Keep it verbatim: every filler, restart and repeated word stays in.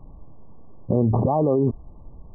Ya lo vi.